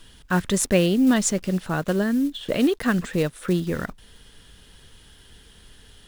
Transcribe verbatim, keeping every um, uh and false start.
After Spain, my second fatherland, any country of free Europe.